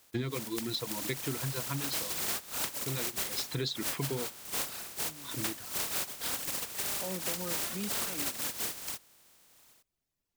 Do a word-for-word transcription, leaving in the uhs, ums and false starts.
저녁을 먹으면서 뭐 맥주를 한잔 하면서 그날 스트레스를 풀고 합니다. 어, 너무 미스터리.